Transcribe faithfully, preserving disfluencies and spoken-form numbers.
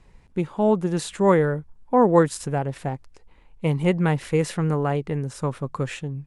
Behold the destroyer, or words to that effect, and hid my face from the light in the sofa cushion.